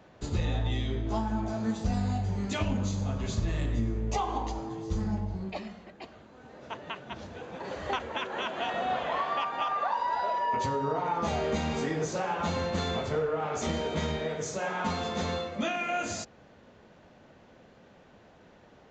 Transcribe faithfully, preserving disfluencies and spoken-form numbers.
Understand you. I don't understand you. Don't understand you. Don't understand you. I turn around, see the sound. I turn around, see the, the sound.